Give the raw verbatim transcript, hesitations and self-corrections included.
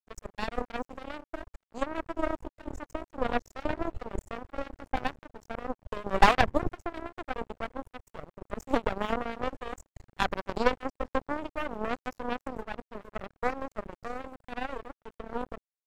presentaron básicamente y en una primera fiscalización señaló solamente en el centro de Antofagasta que usaron en el ahora punto solamente cuarenta y cuatro infracciones. Entonces el llamado nuevamente es a preferir el transporte público, no estacionarse en lugares que no corresponden, sobre todo en los paraderos, que es muy importante.